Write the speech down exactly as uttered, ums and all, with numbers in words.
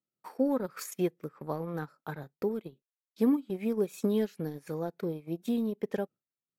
В хорах, в светлых волнах ораторий ему явилось нежное золотое видение Петропавловска